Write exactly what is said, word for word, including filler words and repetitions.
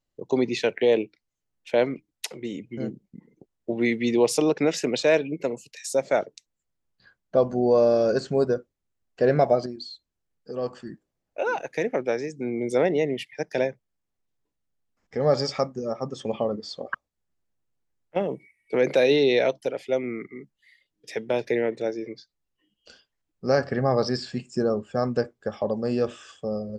كوميدي شغال، فاهم؟ بي بي وبيوصل لك نفس المشاعر اللي انت المفروض تحسها فعلا. طب واسمه ايه ده؟ كريم عبد العزيز، ايه رايك فيه؟ اه كريم عبد العزيز من زمان يعني، مش محتاج كلام. كريم عبد العزيز حد حدث ولا حرج الصراحه. اه. طب انت ايه اكتر افلام بتحبها كريم عبد العزيز مثلا؟ لا، كريم عبد العزيز فيه كتير أوي. في عندك حرامية في